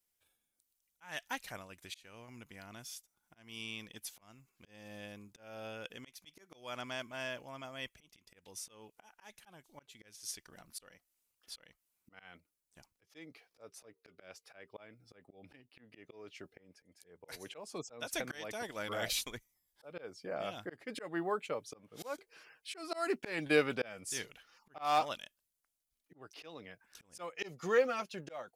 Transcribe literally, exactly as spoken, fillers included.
I I kind of like the show. I'm gonna be honest. I mean, it's fun and uh, it makes me giggle when I'm at my while I'm at my painting table. So I, I kind of want you guys to stick around. Sorry, sorry. Man, Yeah. I think that's like the best tagline. It's like, we'll make you giggle at your painting table, which also sounds That's a kind of great like a tagline, threat. actually. That is, yeah. Yeah. Good, good job. We workshop something. Look, show's already paying dividends. Dude, we're Uh, killing it. We're killing it. Killing it. So if Grim After Dark